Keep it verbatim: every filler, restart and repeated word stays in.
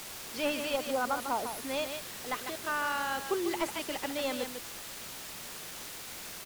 جاهزية ضبطها أثناء الحقيقة كل الأسلكة الأمنية